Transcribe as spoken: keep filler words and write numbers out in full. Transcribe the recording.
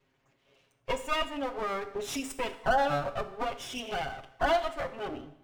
It says in the word that she spent all of what she had, all of her money,